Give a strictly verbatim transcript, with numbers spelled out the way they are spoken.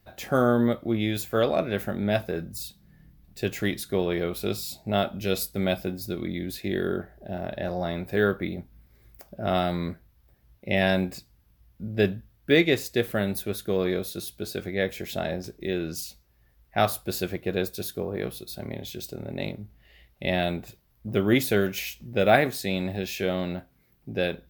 term we use for a lot of different methods to treat scoliosis, not just the methods that we use here uh, at Align Therapy. Um, and the biggest difference with scoliosis-specific exercise is how specific it is to scoliosis. I mean, it's just in the name. And the research that I've seen has shown that